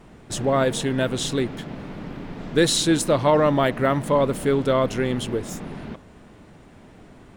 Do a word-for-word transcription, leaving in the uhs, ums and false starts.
wives who never sleep. This is the horror my grandfather filled our dreams with.